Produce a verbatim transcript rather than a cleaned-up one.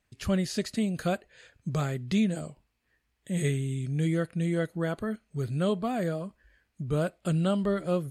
twenty sixteen cut by Dino, a New York, New York rapper with no bio, but a number of